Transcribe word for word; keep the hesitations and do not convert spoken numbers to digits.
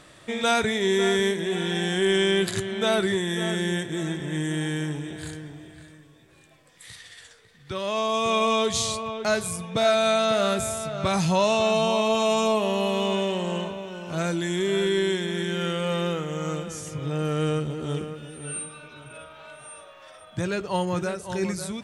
نریخ نریخ داشت از بس بها علی اصغر. دلت آماده است خیلی زود